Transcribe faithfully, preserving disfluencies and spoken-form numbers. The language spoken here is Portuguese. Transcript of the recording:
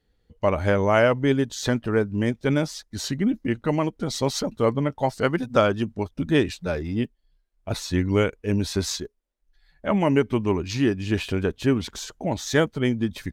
para Reliability Centered Maintenance, que significa manutenção centrada na confiabilidade em português, daí a sigla M C C. É uma metodologia de gestão de ativos que se concentra em identificar